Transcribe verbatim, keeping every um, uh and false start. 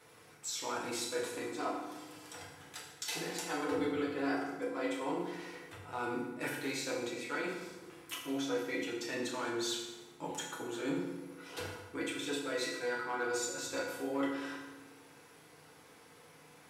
slightly sped things up. The next camera that we were looking at a bit later on, um, F D seventy-three, also featured ten times optical zoom, which was just basically a kind of a, a step forward.